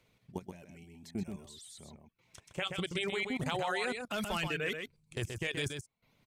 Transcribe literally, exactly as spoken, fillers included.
what that means. Who knows? So, Councilman Dean Wheaton, how are you? I'm fine today. It's, it's, it's,